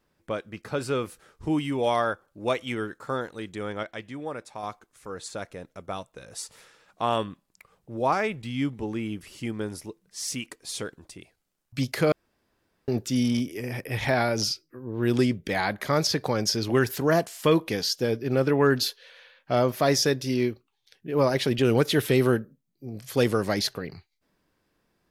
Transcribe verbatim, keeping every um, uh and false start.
But because of who you are, what you're currently doing, I, I do want to talk for a second about this. Um, why do you believe humans seek certainty? Because certainty has really bad consequences. We're threat focused. In other words, uh, if I said to you, well, actually, Julian, what's your favorite flavor of ice cream?